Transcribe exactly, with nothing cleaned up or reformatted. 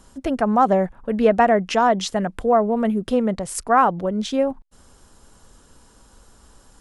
You'd think a mother would be a better judge than a poor woman who came into scrub, wouldn't you?